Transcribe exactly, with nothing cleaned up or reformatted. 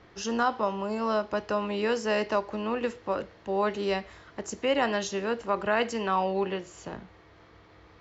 Жена помыла, потом ее за это окунули в подполье, а теперь она живет в ограде на улице.